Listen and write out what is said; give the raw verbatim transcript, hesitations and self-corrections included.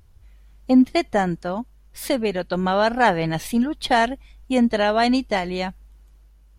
Entretanto, Severo tomaba Rávena sin luchar y entraba en Italia.